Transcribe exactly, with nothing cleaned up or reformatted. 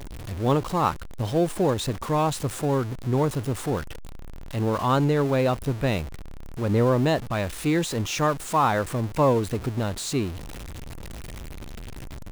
At one o'clock, the whole force had crossed the ford north of the fort, and were on their way up the bank, when they were met by a fierce and sharp fire from foes they could not see.